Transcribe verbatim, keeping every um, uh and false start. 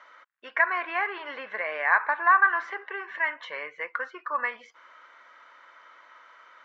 I camerieri in livrea parlavano sempre in francese, così come gli